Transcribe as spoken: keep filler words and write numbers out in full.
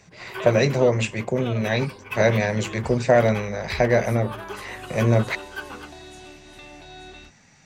فالعيد هو مش بيكون عيد، فاهم؟ يعني مش بيكون فعلا حاجة أنا أنا